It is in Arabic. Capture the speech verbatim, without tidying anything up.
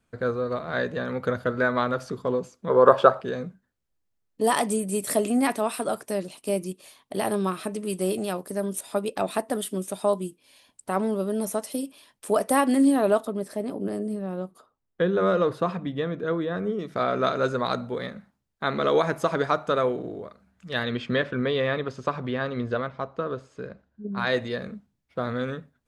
كذا لا عادي يعني، ممكن اخليها مع نفسي وخلاص ما بروحش احكي يعني. لا، دي دي تخليني اتوحد اكتر الحكايه دي. لا، انا مع حد بيضايقني او كده من صحابي او حتى مش من صحابي، التعامل ما بيننا سطحي، في وقتها بننهي العلاقه، بنتخانق وبننهي العلاقه. الا بقى لو صاحبي جامد قوي يعني، فلا لازم اعاتبه يعني. اما لو واحد صاحبي حتى لو يعني مش مية في المية يعني، بس صاحبي يعني من زمان حتى، بس مم. عادي يعني. فاهماني؟